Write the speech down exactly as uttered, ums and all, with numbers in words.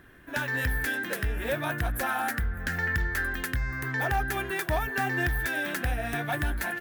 Na nefile eba tata. Bala kundi bona nefile banyanka.